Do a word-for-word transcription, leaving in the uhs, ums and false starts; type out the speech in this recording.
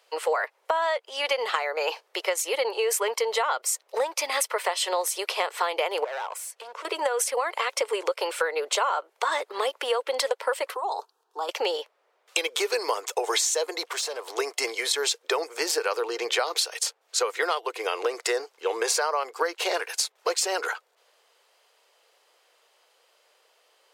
for. But you didn't hire me because you didn't use LinkedIn Jobs. LinkedIn has professionals you can't find anywhere else, including those who aren't actively looking for a new job, but might be open to the perfect role, like me. In a given month, over seventy percent of LinkedIn users don't visit other leading job sites. So if you're not looking on LinkedIn, you'll miss out on great candidates, like Sandra.